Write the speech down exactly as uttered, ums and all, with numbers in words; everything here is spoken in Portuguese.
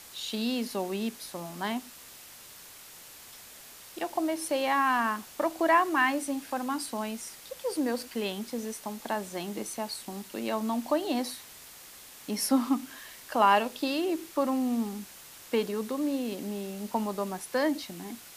X ou Y, né? E eu comecei a procurar mais informações. O que que os meus clientes estão trazendo esse assunto e eu não conheço? Isso, claro que por um período me, me incomodou bastante, né?